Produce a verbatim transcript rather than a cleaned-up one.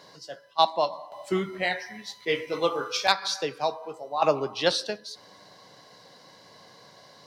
have pop-up food pantries. They've delivered checks. They've helped with a lot of logistics.